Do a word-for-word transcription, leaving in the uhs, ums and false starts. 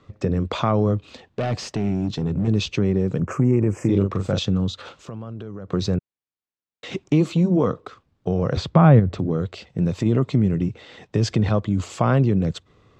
and empower backstage and administrative and creative theater professionals from underrepresented. If you work or aspire to work in the theater community, this can help you find your next